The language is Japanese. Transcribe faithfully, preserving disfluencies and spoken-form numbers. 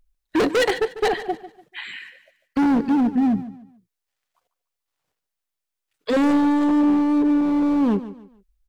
うんうんうん。うーん。